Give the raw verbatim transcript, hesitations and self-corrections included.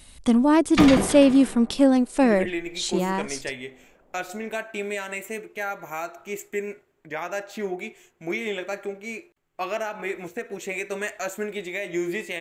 Then why didn't it save you from killing Ferg? She asked. Ashwin का team में आने से क्या भारत की स्पिन ज़्यादा अच्छी होगी? मुझे नहीं लगता, क्योंकि अगर आप मुझसे पूछेंगे तो मैं अश्विन की जगह यूजी